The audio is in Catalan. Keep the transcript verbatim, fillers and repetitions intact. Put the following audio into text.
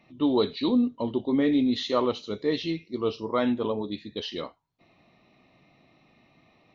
Dur adjunt el document inicial estratègic i l'esborrany de la modificació.